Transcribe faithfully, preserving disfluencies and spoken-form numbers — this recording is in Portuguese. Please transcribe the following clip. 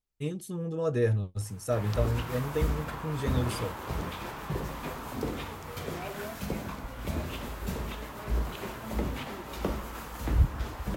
dentro do mundo moderno, assim, sabe? Então, eu não tenho muito com um gênero só.